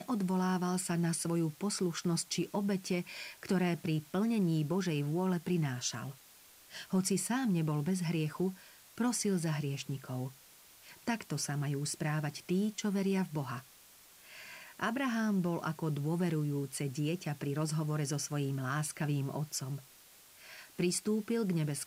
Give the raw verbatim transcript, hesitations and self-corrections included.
Neodvolával sa na svoju poslušnosť či obete, ktoré pri plnení Božej vôle prinášal. Hoci sám nebol bez hriechu, prosil za hriešnikov. Takto sa majú správať tí, čo veria v Boha. Abraham bol ako dôverujúce dieťa pri rozhovore so svojím láskavým otcom. Pristúpil k nebeskému